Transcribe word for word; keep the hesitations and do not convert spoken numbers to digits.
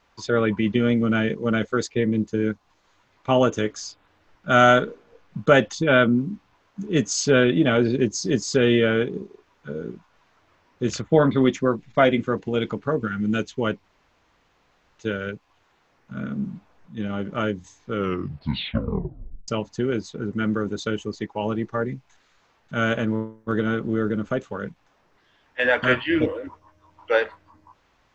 necessarily be doing when I when I first came into politics. Uh, but um, it's uh, you know it's it's a uh, uh, it's a form to which we're fighting for a political program, and that's what uh, um, you know I've, I've uh, myself to as, as a member of the Socialist Equality Party, uh, and we're, we're gonna we're gonna fight for it. And uh, could you, but